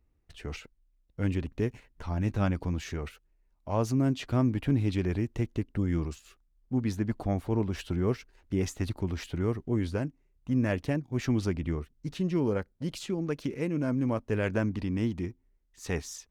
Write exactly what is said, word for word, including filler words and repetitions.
artıyor. Öncelikle tane tane konuşuyor. Ağzından çıkan bütün heceleri tek tek duyuyoruz. Bu bizde bir konfor oluşturuyor, bir estetik oluşturuyor. O yüzden dinlerken hoşumuza gidiyor. İkinci olarak diksiyondaki en önemli maddelerden biri neydi? Ses.